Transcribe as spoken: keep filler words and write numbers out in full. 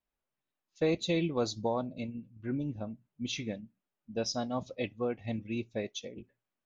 Fairchild was born in Birmingham, Michigan, the son of Edward Henry Fairchild.